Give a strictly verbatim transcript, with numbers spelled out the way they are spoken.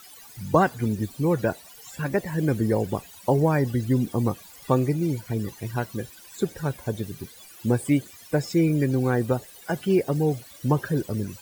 ꯕꯥꯊꯔꯨꯝꯒꯤ ꯐ꯭ꯂꯣꯔꯗ ꯁꯥꯒꯠꯍꯟꯅꯕ ꯌꯥꯎꯕ ꯑꯋꯥꯏꯕ ꯌꯨꯝ ꯑꯃ ꯐꯪꯒꯅꯤ ꯍꯥꯏꯅ ꯑꯩꯍꯥꯛꯅ ꯁꯨꯛꯊꯥ ꯊꯥꯖꯔꯨꯗꯦ꯫ ꯃꯁꯤ ꯇꯁꯦꯡꯅ ꯅꯨꯡꯉꯥꯏꯕ ꯑꯀꯦ ꯑꯃꯧ ꯃꯈꯜ ꯑꯃꯅꯤ꯫